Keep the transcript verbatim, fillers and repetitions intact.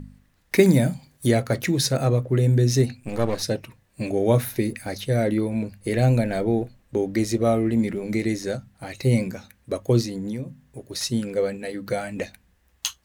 Kenya yaakakyusa abakulembeze nga basatu ng'owaffe akyali omu era nga nabo boogezi ba lulimi Lungereza ate nga bakozi nnyo okusinga Bannayuganda.